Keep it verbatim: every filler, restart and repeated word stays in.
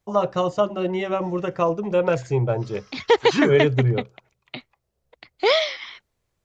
Allah kalsan da niye ben burada kaldım demezsin bence. Öyle duruyor.